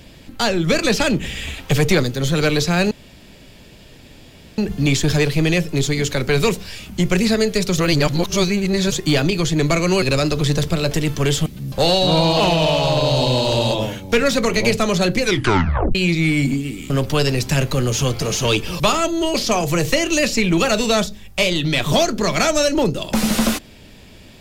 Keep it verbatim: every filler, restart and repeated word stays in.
Albert Lesan. Efectivamente, no es Albert Lesan, ni soy Javier Jiménez, ni soy Óscar Pérez Dolf. Y precisamente estos son niños divinesos y amigos, sin embargo, no grabando cositas para la tele, por eso... ¡Oh! Pero no sé por qué aquí estamos al pie del cañón y no pueden estar con nosotros hoy. Vamos a ofrecerles, sin lugar a dudas, el mejor programa del mundo.